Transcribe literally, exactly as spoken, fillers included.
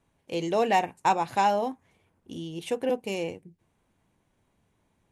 el dólar ha bajado y yo creo que